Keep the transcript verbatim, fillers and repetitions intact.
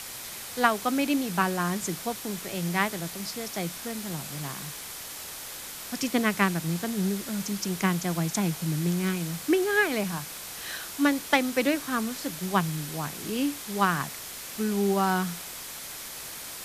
เราก็ไม่ได้มีบาลานซ์หรือควบคุมตัวเองได้แต่เราต้องเชื่อใจเพื่อนตลอดเวลาพอจินตนาการแบบนี้ก็นึกเออจริงๆการจะไว้ใจคนมันไม่ง่ายนะไม่ง่ายเลยค่ะมันเต็มไปด้วยความรู้สึกหวั่นไหวหวาดกลัว